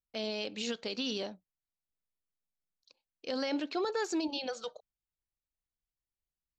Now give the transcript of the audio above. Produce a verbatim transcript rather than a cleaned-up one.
é, bijuteria. Eu lembro que uma das meninas do